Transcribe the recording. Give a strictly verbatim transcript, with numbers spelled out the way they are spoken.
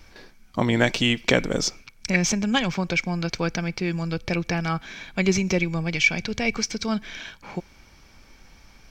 ami neki kedvez. Szerintem nagyon fontos mondat volt, amit ő mondott el utána, vagy az interjúban, vagy a sajtótájékoztatón,